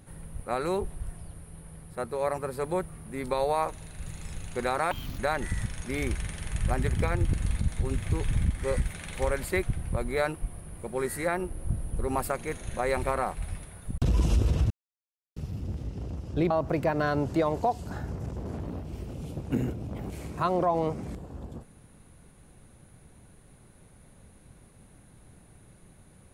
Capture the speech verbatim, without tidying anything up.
Lalu satu orang tersebut dibawa ke darat dan dilanjutkan untuk ke forensik bagian kepolisian Rumah Sakit Bayangkara. Lima perikanan Tiongkok Hangrong